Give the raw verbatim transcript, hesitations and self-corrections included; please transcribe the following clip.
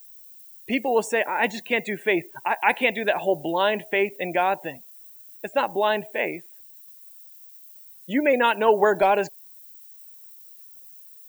People will say, I just can't do faith. I, I can't do that whole blind faith in God thing. It's not blind faith. You may not know where God is.